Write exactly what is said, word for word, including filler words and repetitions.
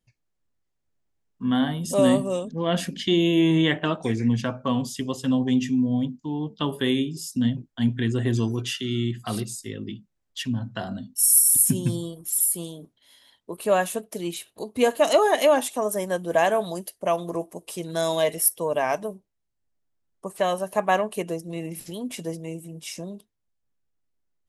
Mas, né, Aham. eu acho que é aquela coisa, no Japão, se você não vende muito, talvez, né, a empresa resolva te falecer ali, te matar, né? Sim, sim. O que eu acho triste. O pior é que eu, eu acho que elas ainda duraram muito para um grupo que não era estourado, porque elas acabaram o quê? dois mil e vinte, dois mil e vinte e um?